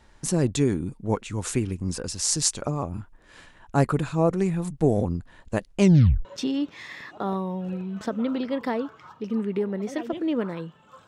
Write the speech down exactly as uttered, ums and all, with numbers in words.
as I do what your feelings as a sister are, I could hardly have borne that any जी सबने मिलकर खाई, लेकिन video मैंने सिर्फ अपनी बनाई।